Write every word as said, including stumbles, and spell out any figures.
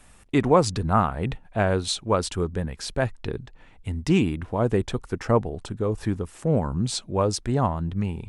It was denied, as was to have been expected. Indeed, why they took the trouble to go through the forms was beyond me.